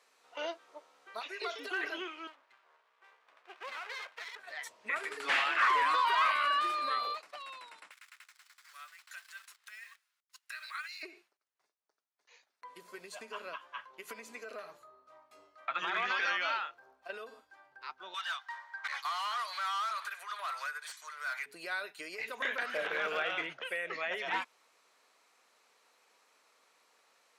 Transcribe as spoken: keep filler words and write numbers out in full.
ये फिनिश नहीं कर रहा, ये फिनिश नहीं कर रहा। हेलो, आप लोग हो जाओ। हाँ मैं आ रहा हूँ, तेरी फोटो मारूंगा तेरे स्कूल में आके। तू यार क्यों ये कपड़े पहन रहा है भाई? बिग फैन भाई।